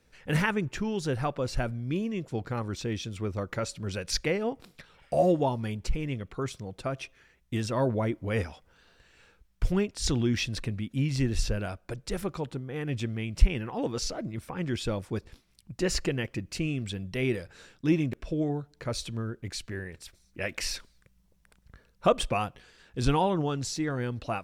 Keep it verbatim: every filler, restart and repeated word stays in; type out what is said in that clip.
And having tools that help us have meaningful conversations with our customers at scale, all while maintaining a personal touch, is our white whale. Point solutions can be easy to set up, but difficult to manage and maintain. And all of a sudden, you find yourself with disconnected teams and data, leading to poor customer experience. Yikes. HubSpot is an all-in-one C R M platform